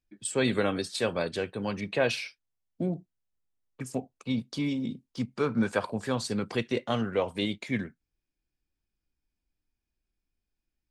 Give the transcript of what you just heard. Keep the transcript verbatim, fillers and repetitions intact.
soit ils veulent investir, bah, directement du cash ou qui font qui qui qui peuvent me faire confiance et me prêter un de leurs véhicules.